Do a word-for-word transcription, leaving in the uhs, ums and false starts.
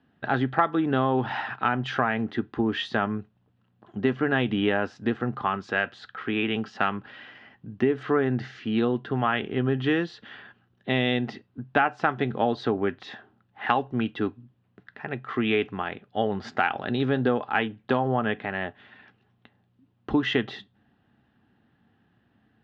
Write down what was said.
As you probably know, I'm trying to push some different ideas, different concepts, creating some different feel to my images. And that's something also would help me to kind of create my own style. And even though I don't want to kind of push it